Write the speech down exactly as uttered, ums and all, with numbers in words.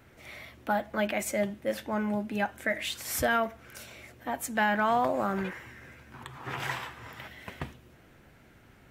But like I said, this one will be up first. So that's about all. Um,